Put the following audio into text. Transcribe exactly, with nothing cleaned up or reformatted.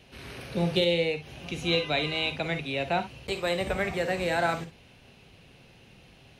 क्योंकि किसी एक भाई ने कमेंट किया था एक भाई ने कमेंट किया था कि यार आप